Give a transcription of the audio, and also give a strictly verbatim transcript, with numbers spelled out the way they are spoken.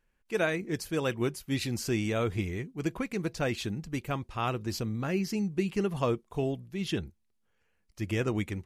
G'day, it's Phil Edwards, Vision C E O here, with a quick invitation to become part of this amazing beacon of hope called Vision. Together we can